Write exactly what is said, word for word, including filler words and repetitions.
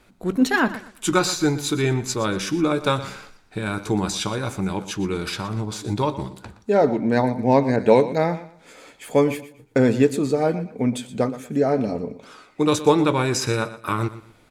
Guten Tag. Zu Gast sind zudem zwei Schulleiter, Herr Thomas Scheier von der Hauptschule Scharnhorst in Dortmund. Ja, guten Morgen, Herr Dolkner. Ich freue mich, hier zu sein und danke für die Einladung. Und aus Bonn dabei ist Herr Arndt